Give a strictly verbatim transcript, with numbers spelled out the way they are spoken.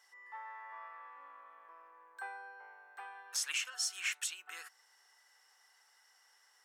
Slyšel jsi již příběh